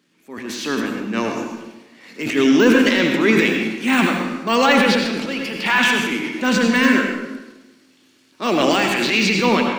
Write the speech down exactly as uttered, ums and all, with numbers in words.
for his servant Noah. If you're living and breathing, yeah, but my life is a complete catastrophe. Doesn't matter. Oh, my life is easy going.